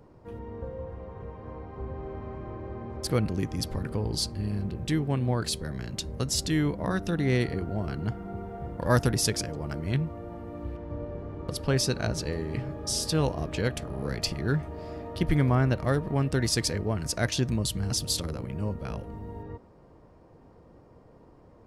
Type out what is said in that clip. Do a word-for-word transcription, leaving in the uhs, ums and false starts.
Let's go ahead and delete these particles and do one more experiment. Let's do R thirty-eight A one, or R thirty-six A one, I mean. Let's place it as a still object right here, keeping in mind that R one thirty-six A one is actually the most massive star that we know about.